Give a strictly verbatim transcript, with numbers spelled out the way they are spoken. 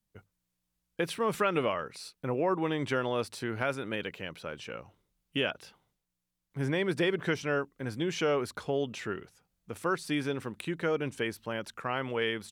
It's from a friend of ours, an award-winning journalist who hasn't made a Campside show. Yet. His name is David Kushner, and his new show is Cold Truth, the first season from Q Code and Faceplant's Crime Waves